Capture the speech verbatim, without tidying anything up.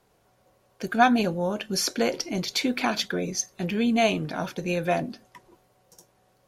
The Grammy Award was split into two categories and renamed after the event.